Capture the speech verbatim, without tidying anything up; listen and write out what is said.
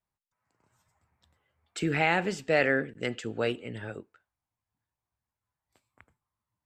To have is better than to wait and hope.